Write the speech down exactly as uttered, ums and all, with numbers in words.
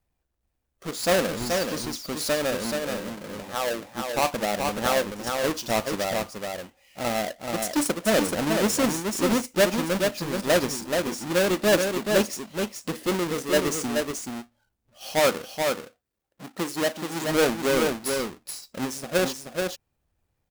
persona. persona. This is persona, persona and, and, and how how we talk about him, and how and how coach talks about talks about him. Uh, it's disappointing. I mean, this is this is detrimental to his legacy. Legacy. You know what it does? It makes it makes defending his legacy legacy harder, harder, because you have to use more words, and this is the whole.